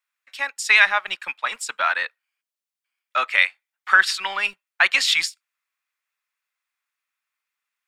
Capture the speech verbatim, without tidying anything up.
I can't say I have any complaints about it. Okay, personally, I guess she's...